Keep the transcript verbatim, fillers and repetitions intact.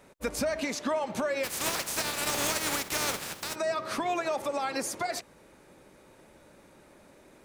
The Turkish Grand Prix, it's lights out and away we go. And they are crawling off the line, especially...